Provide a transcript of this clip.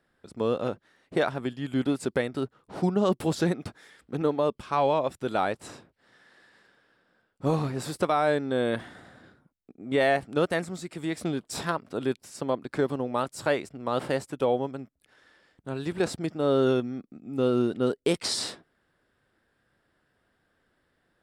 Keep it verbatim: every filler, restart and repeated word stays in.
måde. Og her har vi lige lyttet til bandet hundrede procent med nummeret Power of the Light. Åh, oh, jeg synes, der var en... Øh, ja, noget dansemusik kan virke sådan lidt tamt, og lidt som om det kører på nogle meget træ, sådan meget faste dogmer, men når der lige bliver smidt noget, noget, noget X